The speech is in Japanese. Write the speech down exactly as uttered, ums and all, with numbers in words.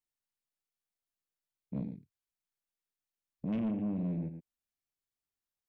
うん。うん。うん。